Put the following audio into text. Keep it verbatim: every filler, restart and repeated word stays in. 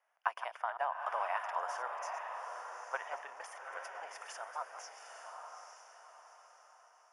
I can't find out, although I asked all the servants. But it has been missing from its place for some months.